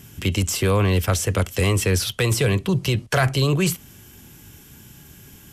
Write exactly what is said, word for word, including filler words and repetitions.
ripetizioni, le false partenze, le sospensioni, tutti tratti linguistici